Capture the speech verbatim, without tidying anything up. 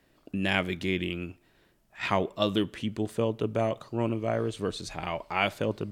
navigating how other people felt about coronavirus versus how I felt